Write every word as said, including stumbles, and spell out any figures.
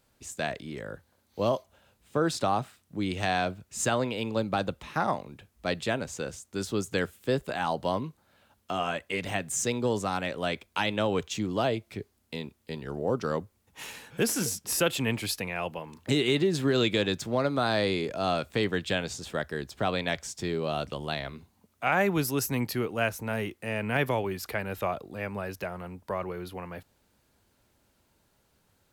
that year? Well, first off, we have Selling England by the Pound by Genesis. This was their fifth album. Uh, it had singles on it like I Know What You Like in, in Your Wardrobe. This is such an interesting album. It, it is really good. It's one of my uh, favorite Genesis records, probably next to uh, The Lamb. I was listening to it last night, and I've always kind of thought Lamb Lies Down on Broadway was one of my